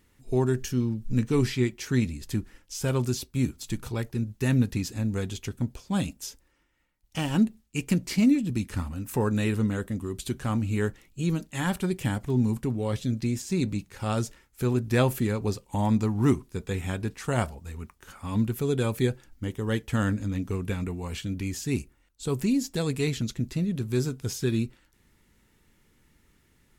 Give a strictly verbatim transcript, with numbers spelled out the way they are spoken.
order to negotiate treaties, to settle disputes, to collect indemnities and register complaints. And it continued to be common for Native American groups to come here even after the capital moved to Washington, D C, because Philadelphia was on the route that they had to travel. They would come to Philadelphia, make a right turn, and then go down to Washington, D C. So these delegations continued to visit the city.